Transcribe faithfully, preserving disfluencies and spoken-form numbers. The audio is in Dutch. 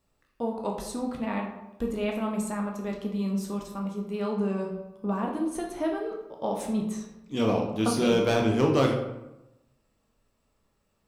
ook op zoek naar bedrijven om mee samen te werken die een soort van gedeelde waardenset hebben, of niet? Jawel, dus okay. uh, wij hebben heel dag